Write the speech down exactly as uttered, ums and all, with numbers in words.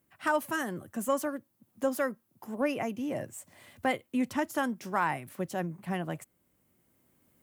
How fun, because those are those are great ideas. But you touched on drive, which I'm kind of like,